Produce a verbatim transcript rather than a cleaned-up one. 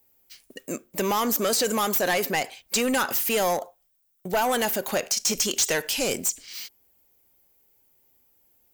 the moms, most of the moms that I've met, do not feel well enough equipped to teach their kids.